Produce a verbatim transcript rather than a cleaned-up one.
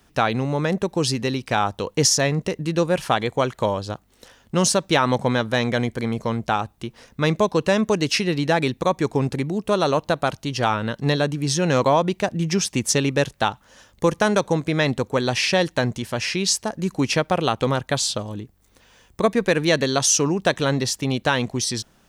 in un momento così delicato e sente di dover fare qualcosa. Non sappiamo come avvengano i primi contatti, ma in poco tempo decide di dare il proprio contributo alla lotta partigiana nella divisione orobica di Giustizia e Libertà, portando a compimento quella scelta antifascista di cui ci ha parlato Marcassoli. Proprio per via dell'assoluta clandestinità in cui si